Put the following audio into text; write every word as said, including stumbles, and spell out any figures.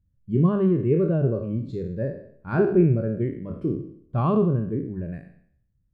இமாலய தேவதாரு வகையைச் சேர்ந்த ஆல்பைன் மரங்கள் மற்றும் தாருவனங்கள் உள்ளன.